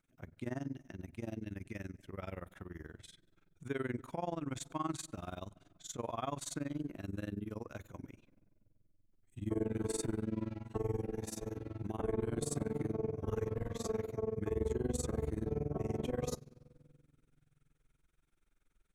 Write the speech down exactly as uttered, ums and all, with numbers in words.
again and again and again throughout our careers. They're in call and response style, so I'll sing and then you'll echo me. Unison, unison, minor second, minor second, major second, major second.